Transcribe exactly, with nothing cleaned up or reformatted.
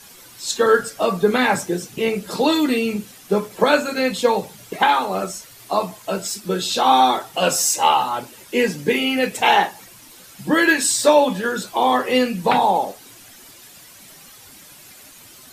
skirts of Damascus, including the presidential palace of Bashar Assad, is being attacked. British soldiers are involved.